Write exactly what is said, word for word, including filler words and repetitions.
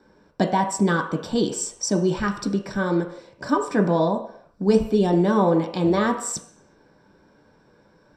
But that's not the case. So we have to become comfortable with the unknown, and that's